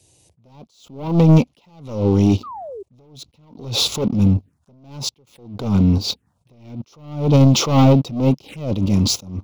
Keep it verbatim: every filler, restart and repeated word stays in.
That swarming cavalry, those countless footmen, the masterful guns, they had tried and tried to make head against them.